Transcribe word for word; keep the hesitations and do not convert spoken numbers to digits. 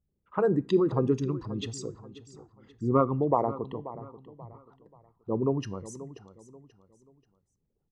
하는 느낌을 던져주는 분이셨어요. 음악은 뭐 말할 것도 없고 너무너무 좋아했어요.